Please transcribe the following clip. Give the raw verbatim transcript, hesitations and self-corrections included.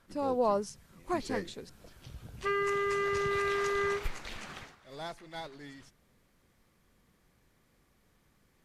So I was quite anxious. And last but not least,